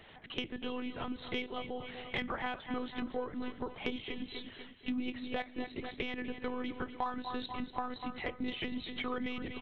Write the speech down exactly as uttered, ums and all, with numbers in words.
capabilities on the state level, and perhaps most importantly for patients, do we expect this expanded authority for pharmacists and pharmacy technicians to remain